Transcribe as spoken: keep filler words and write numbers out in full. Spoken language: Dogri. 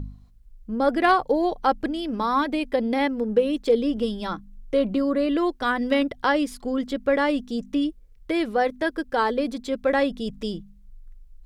मगरा ओह् अपनी मां दे कन्नै मुंबई चली गेइयां ते ड्यूरेलो कान्वेंट हाई स्कूल च पढ़ाई कीती ते वर्तक कालेज च पढ़ाई कीती।